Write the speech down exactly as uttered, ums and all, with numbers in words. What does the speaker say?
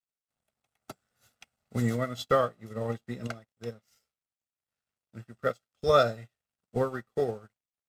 When you want to start, you would always be in like this. And if you press play or record,